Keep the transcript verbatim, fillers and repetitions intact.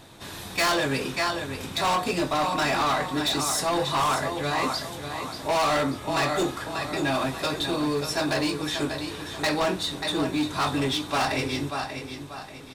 gallery, gallery talking about my art, which is so hard, right? Or my book, you know, I go to somebody who should, I want to be published by